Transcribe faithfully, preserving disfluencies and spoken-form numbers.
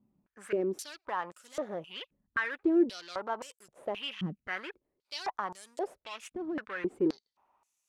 জেমছৰ প্ৰাণখোলা হাঁহি আৰু তেওঁৰ দলৰ বাবে উৎসাহী হাততালিত তেওঁৰ আনন্দ স্পষ্ট হৈ পৰিছিল।